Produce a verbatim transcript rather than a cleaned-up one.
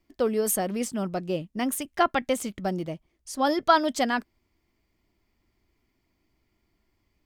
ತೊಳ್ಯೋ ಸರ್ವಿಸ್ನೋರ್ ಬಗ್ಗೆ ನಂಗ್ ಸಿಕ್ಕಾಪಟ್ಟೆ ಸಿಟ್ಟ್ ಬಂದಿದೆ. ಸ್ವಲ್ಪನೂ ಚೆನ್ನಾಗ್